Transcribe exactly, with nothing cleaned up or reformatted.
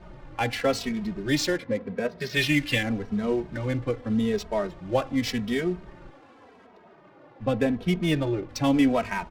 I trust you to do the research, make the best decision you can with no no input from me as far as what you should do. But then keep me in the loop. Tell me what happened.